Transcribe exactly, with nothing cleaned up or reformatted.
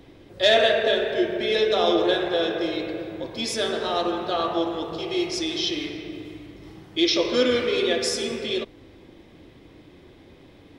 Elrettentő például rendelték a tizenhárom tábornok kivégzését, és a körülmények szintén